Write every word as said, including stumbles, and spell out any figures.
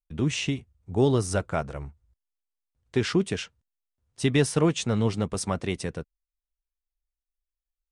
Ведущий, голос за кадром. Ты шутишь? Тебе срочно нужно посмотреть этот